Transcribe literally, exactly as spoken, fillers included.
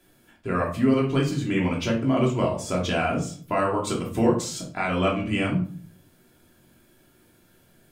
There are a few other places you may want to check them out as well, such as fireworks at the Forks at eleven p m